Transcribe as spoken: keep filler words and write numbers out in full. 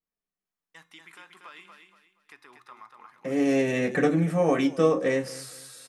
¿Es típica de tu país? ¿Qué te gusta más, por ejemplo? Eh, creo que mi favorito es